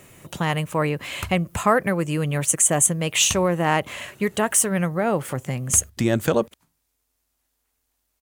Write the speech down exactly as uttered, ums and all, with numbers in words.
planning for you and partner with you in your success and make sure that your ducks are in a row for things. Deanne Phillip.